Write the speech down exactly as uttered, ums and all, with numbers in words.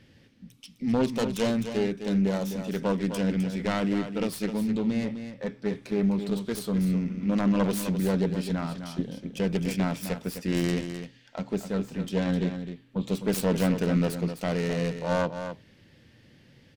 Molta gente tende a sentire pochi generi musicali, però secondo me è perché molto spesso n- non hanno la possibilità di avvicinarci, cioè di avvicinarsi a questi, a questi altri generi. Molto spesso la gente tende ad ascoltare pop,